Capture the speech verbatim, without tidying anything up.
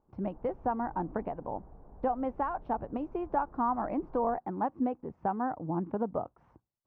to make this summer unforgettable. Don't miss out. Shop at Macy's dot com or in-store, and let's make this summer one for the books.